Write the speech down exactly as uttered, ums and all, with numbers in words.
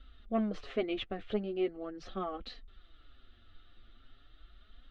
One must finish by flinging in one's heart.